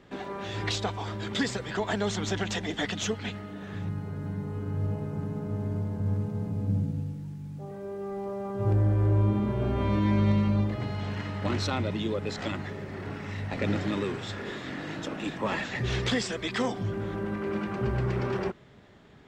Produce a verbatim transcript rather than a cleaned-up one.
Gestapo, please let me go. I know some Zed will take me back and shoot me. One sound out of you at this gun. I got nothing to lose. So keep quiet. Please let me go.